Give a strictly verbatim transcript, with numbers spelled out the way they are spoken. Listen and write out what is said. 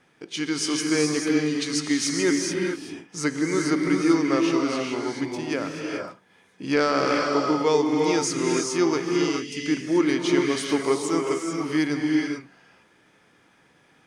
через состояние клинической смерти заглянуть за пределы нашего земного бытия. Я побывал вне своего тела и теперь более чем на сто процентов уверен,